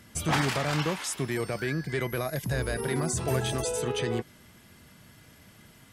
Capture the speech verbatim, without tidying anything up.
Studio Barrandov, studio Dubbing vyrobila F T V Prima společnost s ručením